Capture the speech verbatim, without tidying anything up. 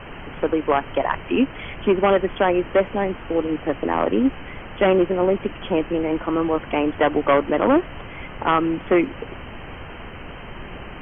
for Live Life Get Active. She's one of Australia's best-known sporting personalities. Jane is an Olympic champion and Commonwealth Games double gold medalist. Um, so